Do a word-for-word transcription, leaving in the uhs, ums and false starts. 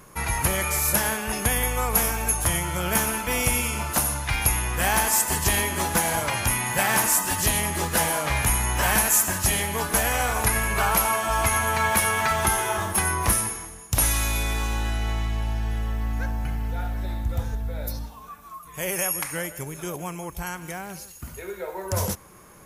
Mix and mingle in the jingling beat. That's the jingle bell, that's the jingle bell, that's the jingle bell rock. Hey, that was great. Can we do it one more time, guys? Here we go, we're rolling.